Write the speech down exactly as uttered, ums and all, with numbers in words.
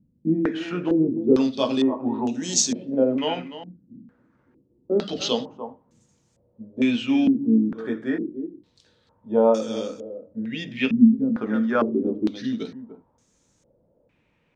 Et ce dont nous allons parler aujourd'hui, c'est finalement un pour cent des eaux euh, traitées. Il y a euh, huit virgule quatre milliards de mètres cubes